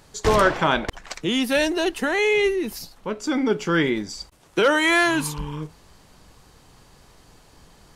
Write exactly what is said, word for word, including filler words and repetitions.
Store cunt. He's in the trees. What's in the trees? There he is.